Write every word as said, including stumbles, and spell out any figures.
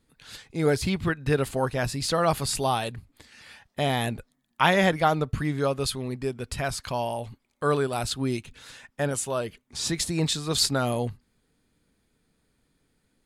anyways, he did a forecast. He started off a slide, and I had gotten the preview of this when we did the test call early last week, and it's like sixty inches of snow,